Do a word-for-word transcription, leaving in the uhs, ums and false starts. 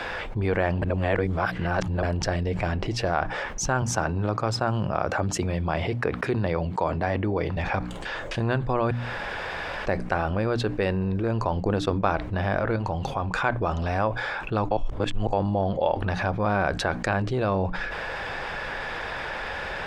มีแรงบันดาลใจโดยมากนะบันดาลใจในการที่จะสร้างสรรค์แล้วก็สร้างทำสิ่งใหม่ๆให้เกิดขึ้นในองค์กรได้ด้วยนะครับดังนั้นพอเราแตกต่างไม่ว่าจะเป็นเรื่องของคุณสมบัตินะฮะเรื่องของความคาดหวังแล้วเราก็มองออกนะครับว่าจากการที่เรา